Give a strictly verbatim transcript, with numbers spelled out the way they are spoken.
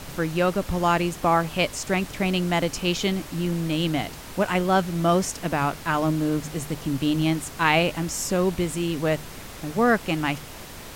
For yoga, Pilates, barre, HIIT, strength training, meditation, you name it. What I love most about Alo Moves is the convenience. I am so busy with my work and my